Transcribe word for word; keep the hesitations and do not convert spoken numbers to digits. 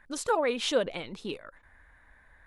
The story should end here.